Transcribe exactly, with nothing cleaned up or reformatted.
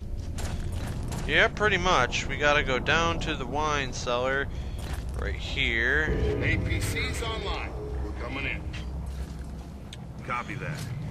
Yeah, pretty much. We gotta go down to the wine cellar right here. A P C's online. We're coming in. Copy that.